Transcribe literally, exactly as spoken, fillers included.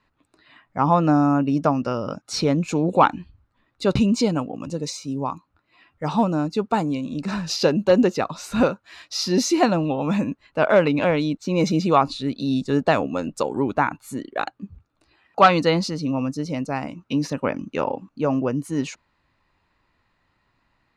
然后呢，李董的前主管就听见了我们这个希望，然后呢就扮演一个神灯的角色，实现了我们的二零二一青年新计划之一，就是带我们走入大自然。关于这件事情，我们之前在 Instagram 有用文字说，